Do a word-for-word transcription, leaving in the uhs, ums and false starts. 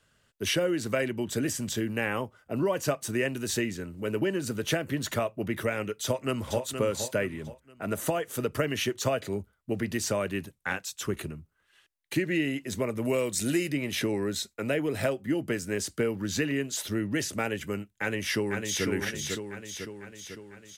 The show is available to listen to now and right up to the end of the season, when the winners of the Champions Cup will be crowned at Tottenham Hotspur Tottenham, Stadium, Tottenham. and the fight for the Premiership title will be decided at Twickenham. Q B E is one of the world's leading insurers, and they will help your business build resilience through risk management and insurance, and insurance solutions. And insurance, and insurance, and insurance.